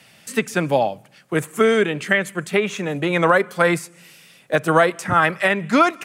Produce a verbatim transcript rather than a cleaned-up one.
logistics involved with food and transportation and being in the right place at the right time. And good